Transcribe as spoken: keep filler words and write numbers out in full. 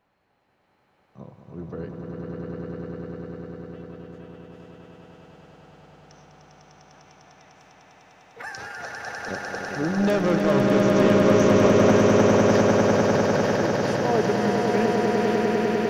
Oh, we break. We're never going to see it.